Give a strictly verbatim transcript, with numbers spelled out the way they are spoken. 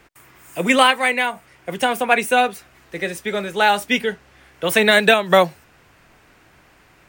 Are we live right now? Every time somebody subs, they get to speak on this loudspeaker. Don't say nothing dumb, bro.